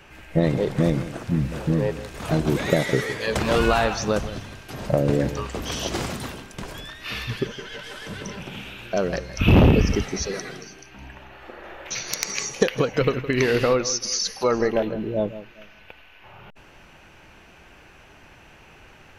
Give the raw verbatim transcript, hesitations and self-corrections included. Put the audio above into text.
Hang, hey. hang, hang, hang. I will cap it. I have no lives left. Oh yeah. Alright, let's get this over. Look over here, I was squirming on the ground.